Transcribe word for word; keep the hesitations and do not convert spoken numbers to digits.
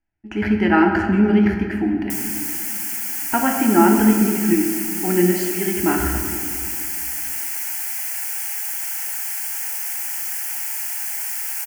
in der Rank nicht mehr richtig gefunden. Aber es sind noch andere Einflüsse, die ihnen es schwierig machen.